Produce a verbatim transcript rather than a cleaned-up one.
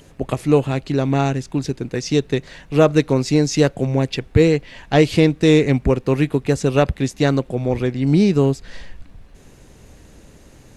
Boca Floja, Aquilamar, School setenta y siete, rap de conciencia como H P, hay gente en Puerto Rico que hace rap cristiano como Redimidos.